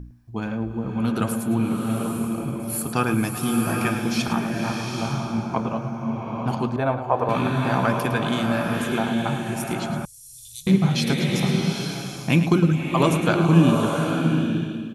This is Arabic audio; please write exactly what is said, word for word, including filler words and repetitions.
و... و... ونضرب فول آه، الفطار المتين، بعد كده نخش على على المحاضرة، ناخد لنا محاضرة ولا بتاع، وبعد كده إيه ننزل على على البلاي ستيشن. إيه ما هشتغل صح؟ عين كل خلاص بقى كل